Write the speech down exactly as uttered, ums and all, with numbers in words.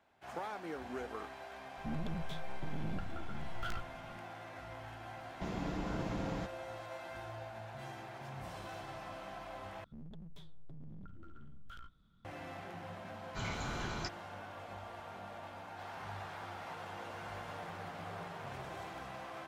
Crimea River.